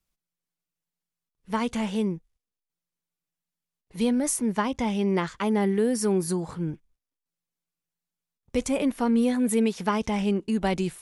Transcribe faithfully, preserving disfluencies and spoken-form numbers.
Weiterhin. Wir müssen weiterhin nach einer Lösung suchen. Bitte informieren Sie mich weiterhin über die